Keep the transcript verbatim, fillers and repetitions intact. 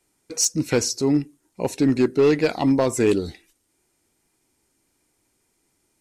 letzten Festung auf dem Gebirge Amberseel.